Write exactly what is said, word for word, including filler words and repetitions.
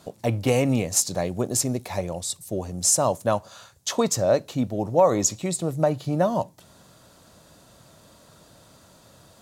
again yesterday, witnessing the chaos for himself. Now, Twitter keyboard warriors accused him of making up